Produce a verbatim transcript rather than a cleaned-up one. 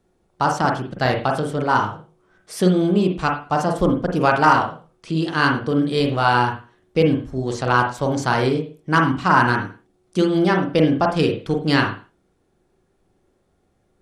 ประชาธิปไตยประชาชนลาวซึ่งมีพรรคประชาชนปฏิวัติลาวที่อ้างตนเองว่าเป็นผู้ฉลาดสงสัยนำพานั้นจึงยังเป็นประเทศทุกข์ยาก